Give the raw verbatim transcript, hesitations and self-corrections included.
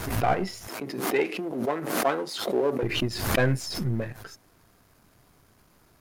diced into taking one final score by his fence Max.